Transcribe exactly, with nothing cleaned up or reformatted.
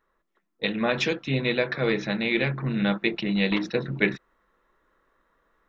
El macho tiene la cabeza negra con una pequeña lista superciliar.